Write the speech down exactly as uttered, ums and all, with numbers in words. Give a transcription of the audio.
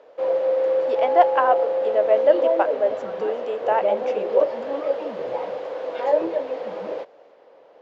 He ended up in a random department doing data entry work.